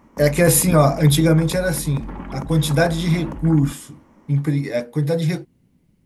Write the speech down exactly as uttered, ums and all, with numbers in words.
É que assim, ó, antigamente era assim, a quantidade de recurso, empre- a quantidade de